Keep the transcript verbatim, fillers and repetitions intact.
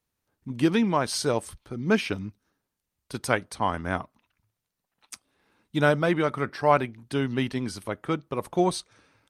giving myself permission to take time out. You know, maybe I could have tried to do meetings if I could, but of course,